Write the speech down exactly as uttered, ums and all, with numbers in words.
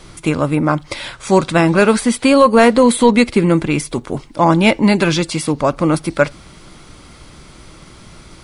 stilovima. Furt Wenglerov se stil ogleda u subjektivnom pristupu. On je, ne držeći se u potpunosti